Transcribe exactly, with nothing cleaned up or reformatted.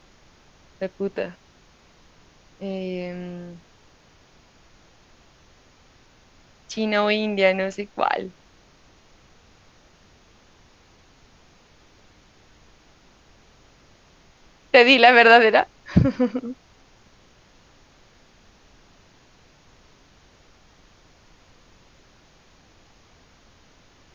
De puta. Em, China o India, no sé cuál. Te di la verdadera.